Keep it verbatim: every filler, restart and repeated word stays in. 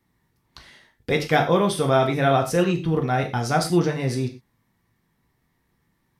Peťka Orosová vyhrala celý turnaj a zaslúžene získala